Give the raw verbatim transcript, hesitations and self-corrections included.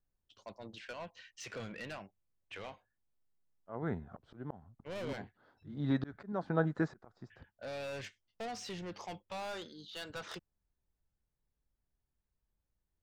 trente ans de différence, c'est quand même énorme, tu vois. Ah oui, absolument. Ouais, absolument. ouais. Il est de quelle nationalité cet artiste? Euh, je pense, si je me trompe pas, il vient d'Afrique.